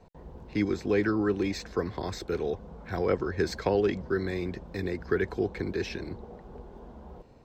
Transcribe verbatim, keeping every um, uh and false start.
He was later released from hospital, however his colleague remained in a critical condition.